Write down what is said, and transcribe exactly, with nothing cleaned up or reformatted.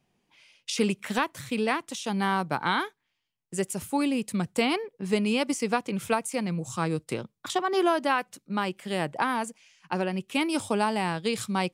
שלקראת תחילת השנה הבאה, זה צפוי להתמתן, ונהיה בסביבת אינפלציה נמוכה יותר. עכשיו, אני לא יודעת מה יקרה עד אז, אבל אני כן יכולה להעריך מה יקרה,